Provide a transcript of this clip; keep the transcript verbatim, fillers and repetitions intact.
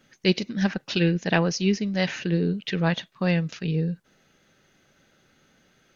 They didn't have a clue that I was using their flu to write a poem for you.